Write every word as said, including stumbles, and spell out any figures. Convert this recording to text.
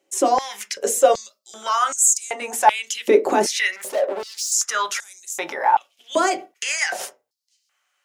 solved some long-standing scientific questions that we're still trying to figure out. What if